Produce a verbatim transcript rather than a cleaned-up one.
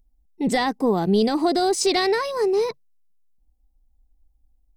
雑魚は身の程を知らないわね。